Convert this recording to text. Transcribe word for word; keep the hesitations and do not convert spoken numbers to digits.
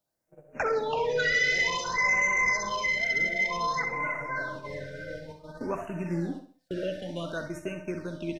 waxtu julli ñi ci heure tombant bi cinq heures vingt-huit